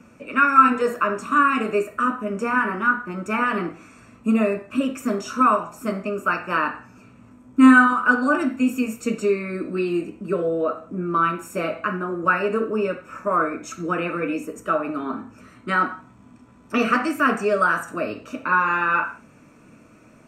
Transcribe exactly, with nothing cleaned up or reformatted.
You know, I'm just, I'm tired of this up and down and up and down and, you know, peaks and troughs and things like that. Now, a lot of this is to do with your mindset and the way that we approach whatever it is that's going on. Now, I had this idea last week. Uh,